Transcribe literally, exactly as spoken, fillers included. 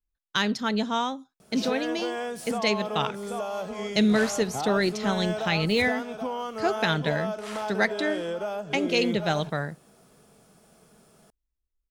I'm Tanya Hall, and joining me is David Fox, immersive storytelling pioneer, co-founder, director, and game developer.